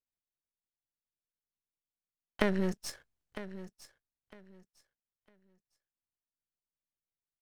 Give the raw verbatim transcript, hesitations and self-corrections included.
Evet, evet, evet, evet.